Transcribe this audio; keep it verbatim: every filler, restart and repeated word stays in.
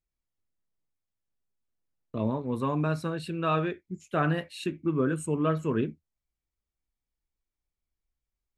Tamam, o zaman ben sana şimdi abi üç tane şıklı böyle sorular sorayım.